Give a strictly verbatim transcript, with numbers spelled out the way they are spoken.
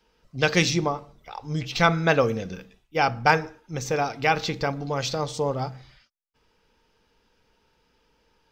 Nakajima ya, mükemmel oynadı. Ya ben mesela gerçekten bu maçtan sonra